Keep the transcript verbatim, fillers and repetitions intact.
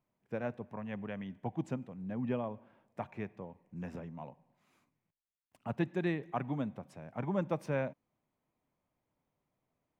které to pro ně bude mít. Pokud jsem to neudělal, tak je to nezajímalo. A teď tedy argumentace. Argumentace